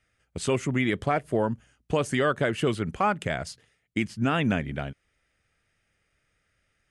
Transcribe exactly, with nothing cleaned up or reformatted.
a social media platform, plus the archive shows and podcasts, it's nine ninety-nine.